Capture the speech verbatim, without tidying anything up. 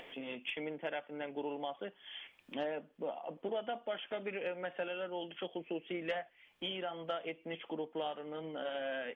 kimin tərəfindən qurulması. Burada başqa bir məsələlər oldu ki, xüsusilə İranda etnik qruplarının